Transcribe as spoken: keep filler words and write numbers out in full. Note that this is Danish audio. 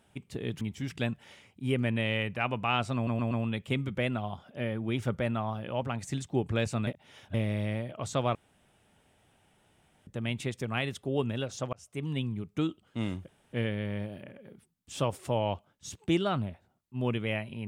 i Tyskland, jamen øh, der var bare sådan nogle, nogle, nogle kæmpe banner, øh, UEFA-banner op langs tilskuerpladserne, øh, og så var da Manchester United scorede, men ellers så var stemningen jo død. Mm. Øh, så for spillerne må det være en